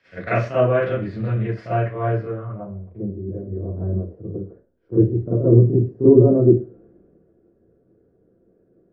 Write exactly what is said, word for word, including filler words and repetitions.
Gastarbeiter, die sind dann hier zeitweise und dann gehen sie wieder in ihre Heimat zurück. Sprich, ich glaube da wirklich so sonderlich